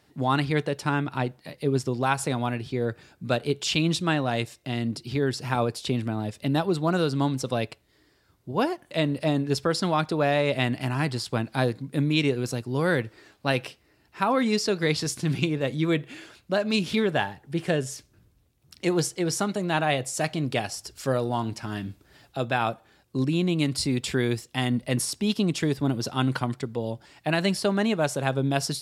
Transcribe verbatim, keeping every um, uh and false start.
want to hear at that time. I it was the last thing I wanted to hear, but it changed my life, and here's how it's changed my life. And that was one of those moments of like, what? And and this person walked away, and and I just went, I immediately was like, Lord, like, how are you so gracious to me that you would let me hear that? Because it was it was something that I had second guessed for a long time about leaning into truth and and speaking truth when it was uncomfortable. And I think so many of us that have a message